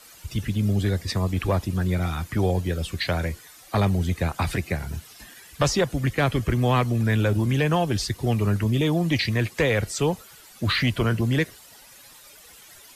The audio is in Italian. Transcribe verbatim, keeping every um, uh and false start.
tipi di musica che siamo abituati in maniera più ovvia ad associare alla musica africana. Bassi ha pubblicato il primo album nel duemilanove, il secondo nel duemilaundici, nel terzo, uscito nel duemila